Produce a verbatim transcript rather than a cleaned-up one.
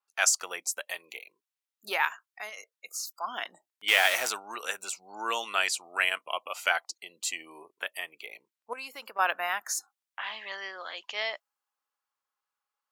escalates the end game. Yeah, it's fun. Yeah, it has a real, it has this real nice ramp up effect into the end game. What do you think about it, Max? I really like it.